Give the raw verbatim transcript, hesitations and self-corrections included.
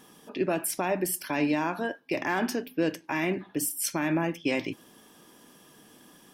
über zwei bis drei Jahre, geerntet wird ein- bis zweimal jährlich.